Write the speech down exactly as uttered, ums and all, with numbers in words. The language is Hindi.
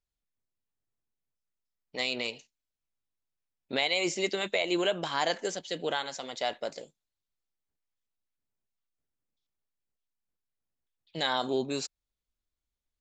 नहीं नहीं, मैंने इसलिए तुम्हें पहले ही बोला भारत का सबसे पुराना समाचार पत्र। ना वो भी उस